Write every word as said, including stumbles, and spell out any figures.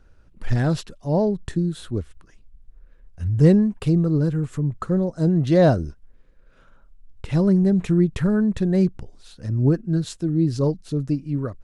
passed all too swiftly. And then came a letter from Colonel Angel, telling them to return to Naples and witness the results of the eruption.